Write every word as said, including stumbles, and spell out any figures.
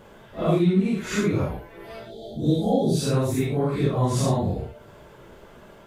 A unique trio. Lowell sells the Orchid Ensemble.